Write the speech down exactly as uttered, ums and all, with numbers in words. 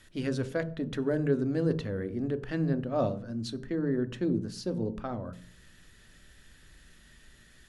He has affected to render the military independent of and superior to the civil power.